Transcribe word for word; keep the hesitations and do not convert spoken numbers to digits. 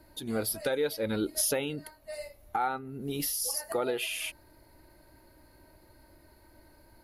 universitarios en el Saint Anne's College.